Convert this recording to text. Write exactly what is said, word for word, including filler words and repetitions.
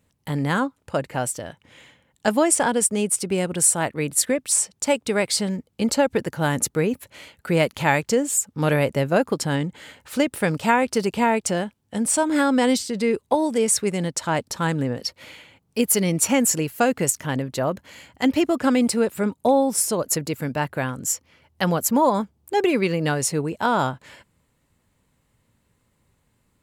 And now, Podcaster. A voice artist needs to be able to sight-read scripts, take direction, interpret the client's brief, create characters, moderate their vocal tone, flip from character to character, and somehow manage to do all this within a tight time limit. It's an intensely focused kind of job, and people come into it from all sorts of different backgrounds. And what's more, nobody really knows who we are.